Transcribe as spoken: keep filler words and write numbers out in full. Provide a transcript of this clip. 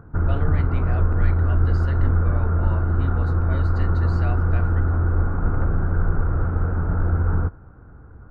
Following the outbreak of the Second World War, he was posted to South Africa.